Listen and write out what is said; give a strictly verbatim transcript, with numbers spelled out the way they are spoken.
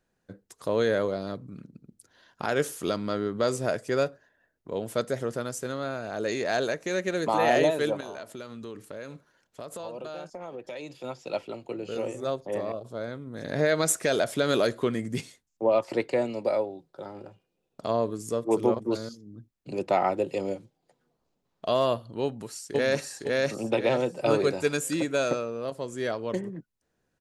قوية أوي. أنا ب- عارف لما بزهق كده بقوم فاتح روتانا سينما، الاقيه قلقة كده كده بتلاقي مع اي فيلم لازم من اه. الافلام دول، فاهم؟ هو فتقعد روتانا بقى. السينما بتعيد في نفس الافلام كل شويه بالظبط يعني. اه، فاهم، هي ماسكة الافلام الايكونيك دي. وافريكانو بقى والكلام ده. اه بالظبط، اللي هو وبوبوس فاهم. بتاع عادل امام. اه بوبوس، ياه بوبوس ياه ده ياه، جامد انا قوي ده. كنت ناسيه ده. ده فظيع برضه.